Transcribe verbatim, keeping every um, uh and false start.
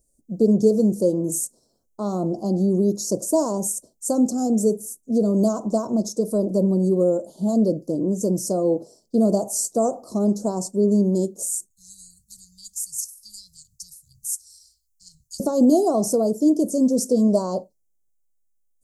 been given things um, and you reach success, sometimes it's, you know, not that much different than when you were handed things. And so, you know, that stark contrast really makes, you know, makes us feel that difference. If I may also, I think it's interesting that